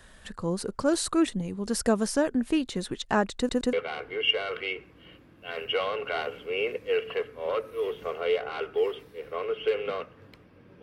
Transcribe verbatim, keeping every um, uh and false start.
articles, a close scrutiny will discover certain features which add to the